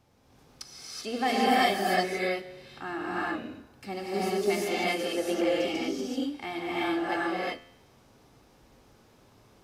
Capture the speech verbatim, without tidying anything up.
Diva is another um, kind of loosely translated as a living entity, and, and but